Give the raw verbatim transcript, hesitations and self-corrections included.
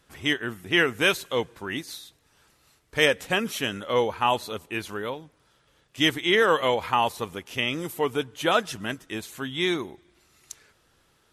Hear, hear this, O priests. Pay attention, O house of Israel. Give ear, O house of the king, for the judgment is for you.